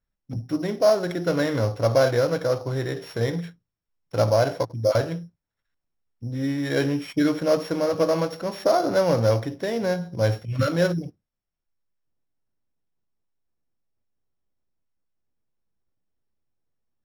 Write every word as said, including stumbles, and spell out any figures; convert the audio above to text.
Tudo em paz aqui também, meu. Trabalhando, aquela correria de sempre. Trabalho, faculdade. E a gente tira o final de semana pra dar uma descansada, né, mano? É o que tem, né? Mas não é mesmo.